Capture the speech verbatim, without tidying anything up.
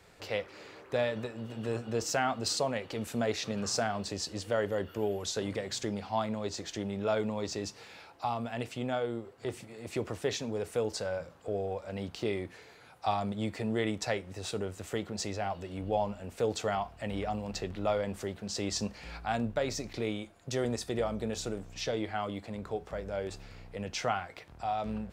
kit. The, the, the, the, sound, the sonic information in the sounds is, is very, very broad, so you get extremely high noise, extremely low noises. Um, and if you know, if, if you're proficient with a filter or an E Q, um, you can really take the sort of the frequencies out that you want and filter out any unwanted low-end frequencies. And, and basically, during this video, I'm going to sort of show you how you can incorporate those in a track. Um,